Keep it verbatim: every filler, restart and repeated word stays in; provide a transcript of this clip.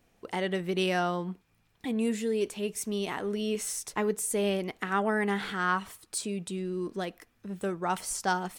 edit a video. And usually it takes me at least, I would say, an hour and a half to do like the rough stuff